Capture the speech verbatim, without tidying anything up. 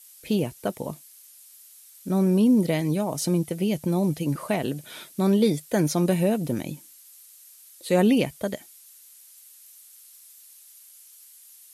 peta på. Någon mindre än jag som inte vet någonting själv, någon liten som behövde mig. Så jag letade.